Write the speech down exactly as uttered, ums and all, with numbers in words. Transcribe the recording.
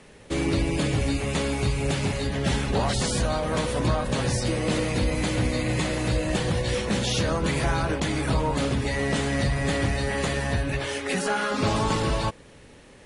Wash the sorrow from off my skin and show me how to be whole again, 'cause I'm